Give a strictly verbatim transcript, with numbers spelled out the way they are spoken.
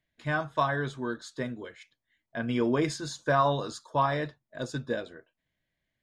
Campfires were extinguished, and the oasis fell as quiet as a desert.